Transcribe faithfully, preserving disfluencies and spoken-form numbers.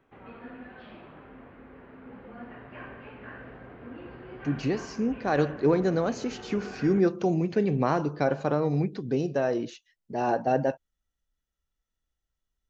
Podia sim, cara. Eu, eu ainda não assisti o filme, eu tô muito animado, cara. Falaram muito bem das, da, da,